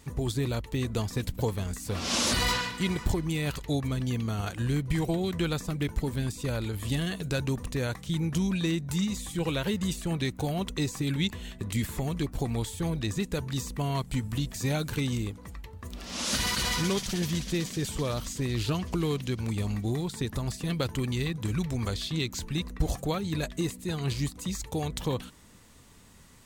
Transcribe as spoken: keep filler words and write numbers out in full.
poser la paix dans cette province. Une première au Maniema. Le bureau de l'Assemblée provinciale vient d'adopter à Kindu l'édit sur la reddition des comptes et celui du Fonds de promotion des établissements publics et agréés. Notre invité ce soir, c'est Jean-Claude Muyambo. Cet ancien bâtonnier de Lubumbashi explique pourquoi il a esté en justice contre